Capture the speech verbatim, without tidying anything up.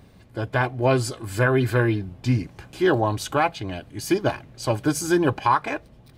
that that was very, very deep. Here, where I'm scratching it, you see that? So if this is in your pocket,